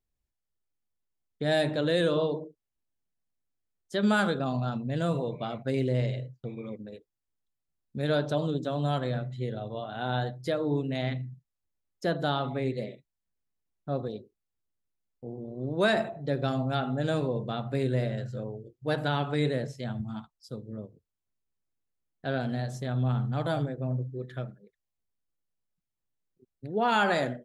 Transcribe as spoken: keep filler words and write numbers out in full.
ကဲကလေးတို့ကျမတကောင်ကမင်းတို့ကိုဗာပေးလဲဆိုလို့မေးမေးတော့ကျောင်းသူကျောင်းသားတွေကဖြေတာပေါ့အာကြက်ဦးနဲ့ကြက်သားပေးတယ်ဟုတ်ပြီဝက်တကောင်ကမင်းတို့ကိုဗာပေးလဲဆိုဝက်သားပေးတယ်ဆရာမဆိုလို့အဲ့ဒါနဲ့ဆရာမနောက်ထပ်မေးကောင်းတစ်ခုထပ်မေးဝါတဲ့